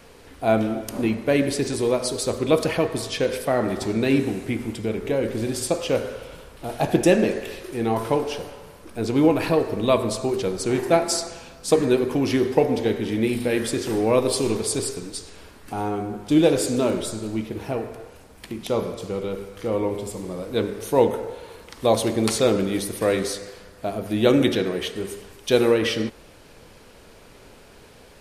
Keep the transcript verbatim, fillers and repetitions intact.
um, need babysitters, all that sort of stuff. We'd love to help as a church family to enable people to be able to go, because it is such a uh, epidemic in our culture. And so we want to help and love and support each other. So if that's something that would cause you a problem to go because you need babysitter or other sort of assistance, um, do let us know so that we can help each other to be able to go along to something like that. You know, Frog, last week in the sermon, used the phrase uh, of the younger generation, of generation